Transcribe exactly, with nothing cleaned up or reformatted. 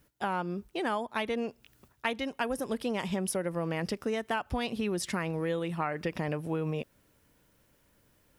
um, you know, I didn't, I didn't, I wasn't looking at him sort of romantically at that point. He was trying really hard to kind of woo me.